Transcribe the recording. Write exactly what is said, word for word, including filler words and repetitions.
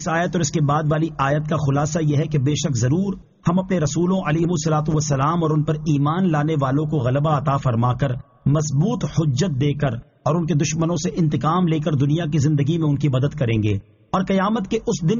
इस आयत और इसके बाद वाली आयत का खुलासा यह है कि बेशक जरूर हम अपने रसूलों अलैहिमुस्सलातु वस्सलाम और उन पर ईमान लाने वालों को गलबा अता फरमाकर, मजबूत हुज्जत देकर और उनके दुश्मनों से इंतकाम लेकर दुनिया की जिंदगी में उनकी मदद करेंगे और कयामत के उस दिन